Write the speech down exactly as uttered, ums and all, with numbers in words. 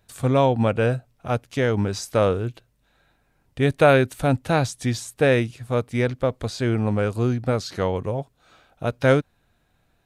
förlamade att gå med stöd. Detta är ett fantastiskt steg för att hjälpa personer med ryggmärgsskador att